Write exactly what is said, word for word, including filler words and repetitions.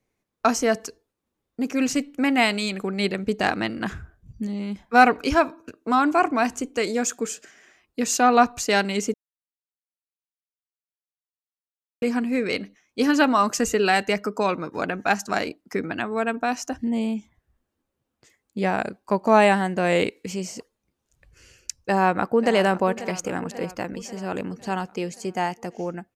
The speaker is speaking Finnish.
asiat, ne kyllä sitten menee niin, kuin niiden pitää mennä. Niin. Var, ihan, mä oon varma, että sitten joskus, jos saa lapsia, niin sitten ihan hyvin. Ihan sama, onko se sillä, että tiedätkö kolmen vuoden päästä vai kymmenen vuoden päästä. Niin. Ja koko ajanhan toi, siis ää, mä kuuntelin jotain podcastia, mä en muista yhtään missä se oli, mutta sanottiin just sitä, että kun